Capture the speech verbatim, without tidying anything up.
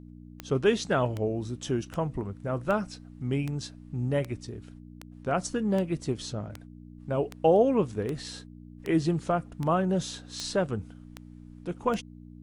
So this now holds the two's complement. Now that means negative. That's the negative sign. Now all of this is in fact minus seven. The question